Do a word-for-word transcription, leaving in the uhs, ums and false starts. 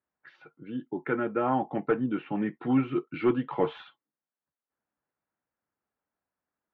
vit au Canada en compagnie de son épouse Jody Cross.